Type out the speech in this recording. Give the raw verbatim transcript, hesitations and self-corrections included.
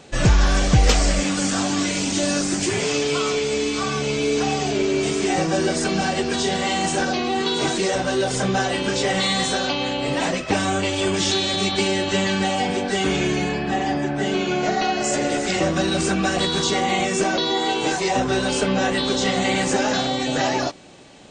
Somebody put your hands up. If you ever love somebody, put your hands up. And now they're gone and you wish you could give them everything, everything. I said if you ever love somebody, put your hands up. If you ever love somebody, put your hands up.